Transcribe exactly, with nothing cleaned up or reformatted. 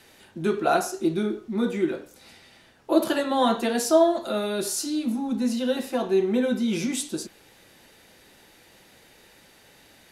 de place et de modules. Autre élément intéressant, euh, si vous désirez faire des mélodies justes,